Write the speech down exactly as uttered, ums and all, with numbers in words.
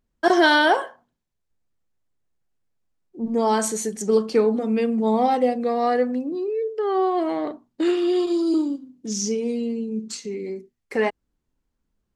Aham. Nossa, você desbloqueou uma memória agora, menina. Gente.